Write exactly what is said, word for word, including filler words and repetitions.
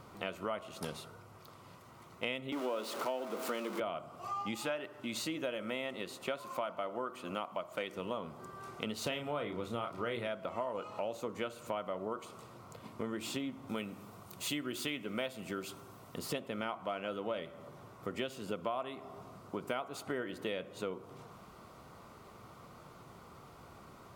as righteousness. And he was called the friend of God. You said, you see that a man is justified by works and not by faith alone. In the same way, was not Rahab the harlot also justified by works when received when she received the messengers and sent them out by another way? For just as the body without the spirit is dead, so